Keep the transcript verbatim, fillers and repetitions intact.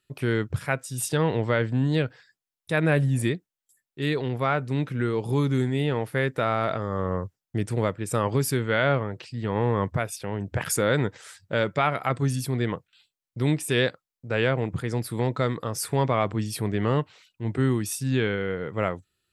que praticien, on va venir canaliser et on va donc le redonner en fait à un, mettons, on va appeler ça un receveur, un client, un patient, une personne, euh, par apposition des mains. Donc, c'est d'ailleurs, on le présente souvent comme un soin par apposition des mains. On peut aussi, euh, voilà,